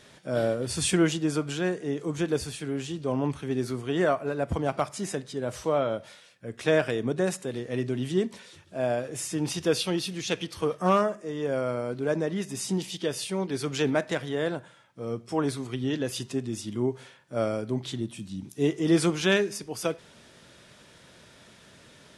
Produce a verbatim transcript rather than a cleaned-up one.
Euh, sociologie des objets et objets de la sociologie dans le monde privé des ouvriers. Alors, la, la première partie, celle qui est à la fois euh, claire et modeste, elle est, elle est d'Olivier. Euh, c'est une citation issue du chapitre un et euh, de l'analyse des significations des objets matériels euh, pour les ouvriers de la cité des îlots, euh, donc qu'il étudie. Et, et les objets, c'est pour ça